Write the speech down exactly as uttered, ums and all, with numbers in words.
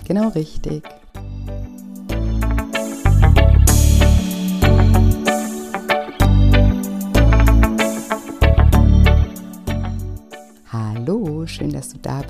Genau richtig. Hallo, schön, dass du da